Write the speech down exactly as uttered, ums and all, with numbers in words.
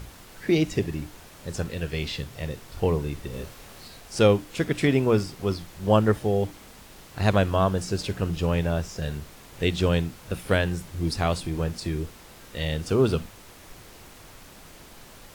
creativity and some innovation, and it totally did. So trick-or-treating was, was wonderful. I had my mom and sister come join us, and they joined the friends whose house we went to, and so it was a